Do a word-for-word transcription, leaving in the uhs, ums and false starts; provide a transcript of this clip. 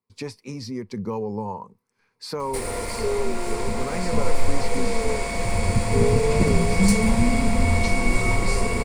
just easier to go along. So when I hear about a free speech